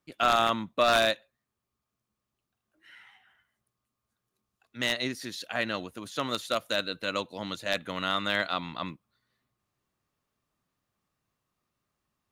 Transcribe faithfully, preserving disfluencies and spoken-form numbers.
Um, but man, it's just I know with, with some of the stuff that, that that Oklahoma's had going on there, I'm I'm